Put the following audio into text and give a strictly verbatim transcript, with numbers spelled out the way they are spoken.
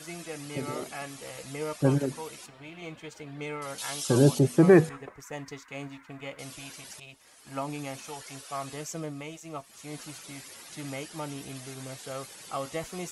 using the mirror and uh, mirror protocol. It's a really interesting mirror and anchor. The percentage gains you can get in B T T, longing and shorting farm. There's some amazing opportunities to to make money in Luna. So I would definitely